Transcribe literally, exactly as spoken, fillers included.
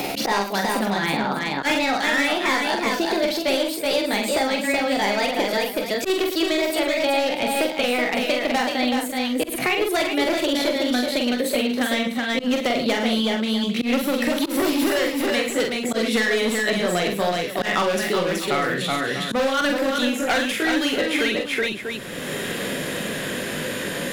yourself once in a while. I know I have a particular space in my sewing room that I like to like to just take a few minutes every day. I sit there, I think about things. It's kind of like meditation and munching at the same time. You get that yummy, yummy, beautiful cookie flavor that makes it makes luxurious and delightful. And I always feel recharged. Milano cookies are truly a treat. A treat.